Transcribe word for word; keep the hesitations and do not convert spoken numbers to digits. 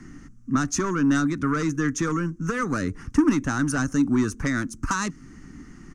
My children now get to raise their children their way. Too many times I think we as parents pipe